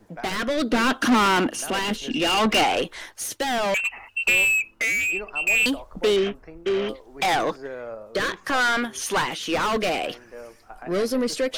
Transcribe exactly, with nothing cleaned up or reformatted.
Babbel.com slash y'all gay. Spell you know, I want to talk about something uh, which is uh, dot com slash y'all gay. Rules and restrictions.